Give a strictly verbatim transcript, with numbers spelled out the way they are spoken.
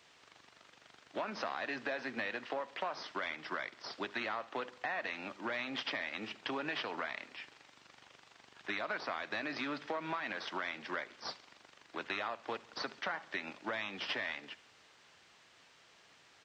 One side is designated for plus range rates, with the output adding range change to initial range. The other side then is used for minus range rates, with the output subtracting range change